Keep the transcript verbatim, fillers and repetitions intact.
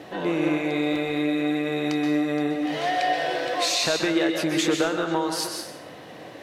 شب یتیم شدن ماست،